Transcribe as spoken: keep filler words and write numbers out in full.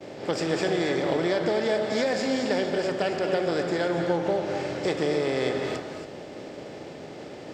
Conciliación obligatoria, y allí las empresas están tratando de estirar un poco este,